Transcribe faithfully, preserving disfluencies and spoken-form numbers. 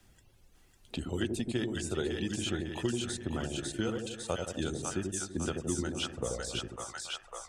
Die heutige israelitische Kultusgemeinde Fürth hat ihren Sitz in der Blumenstraße.